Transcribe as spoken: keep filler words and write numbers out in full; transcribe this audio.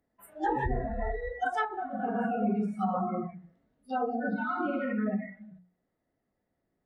Let's talk about the photo we just saw here. So for John Hayden Ritter,